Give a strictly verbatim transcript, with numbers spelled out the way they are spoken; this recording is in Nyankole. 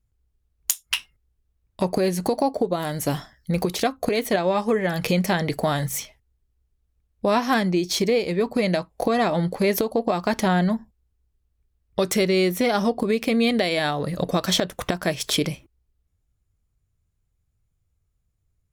Okwezi kw'okubanza nikukira kukureetera wahurira nk'entandikwansya. Wahandikire eby'okwenda kukora omu kwezi okwo kwa kataano. Otereeze aho kubiika emyenda yawe okwa kashatu kutakahikire.